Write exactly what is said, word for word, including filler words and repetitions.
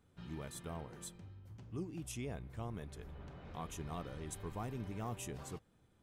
U S dollars. Lu Yiqian commented, "Auctionata is providing the auctions of